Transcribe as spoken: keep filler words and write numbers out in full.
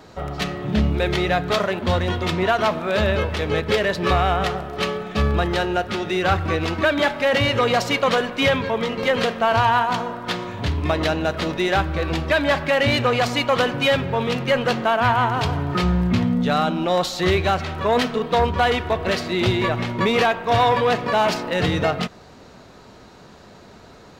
Me miras con rencor y en tus miradas veo que me quieres más. Mañana tú dirás que nunca me has querido y así todo el tiempo mintiendo estarás. Mañana tú dirás que nunca me has querido y así todo el tiempo mintiendo estarás. Ya no sigas con tu tonta hipocresía, mira cómo estás herida.